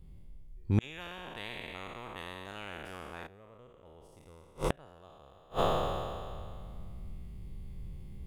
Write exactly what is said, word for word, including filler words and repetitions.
মিৰ